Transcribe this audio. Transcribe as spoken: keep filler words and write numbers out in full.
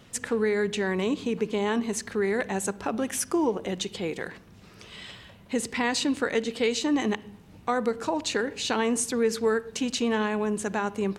His career journey, he began his career as a public school educator. His passion for education and arboriculture shines through his work teaching Iowans about the importance